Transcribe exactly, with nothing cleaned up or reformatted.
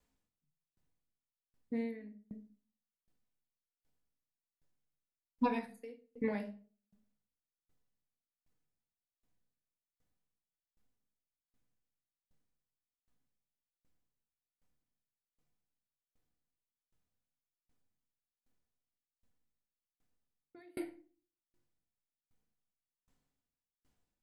Hmm. Traversée. Ouais. Oui.